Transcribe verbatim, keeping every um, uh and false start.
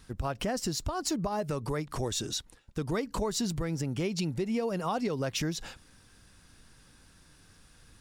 The podcast is sponsored by The Great Courses. The Great Courses brings engaging video and audio lectures